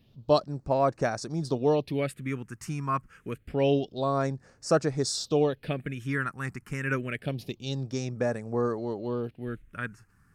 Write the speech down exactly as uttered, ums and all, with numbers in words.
Button Podcast. It means the world to us to be able to team up with ProLine, such a historic company here in Atlantic Canada when it comes to in-game betting. We're we're we're, we're I'd,